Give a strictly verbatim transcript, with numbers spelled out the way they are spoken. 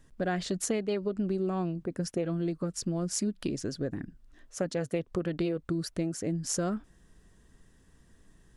But I should say they wouldn't be long because they'd only got small suitcases with them, such as they'd put a day or two's things in, sir.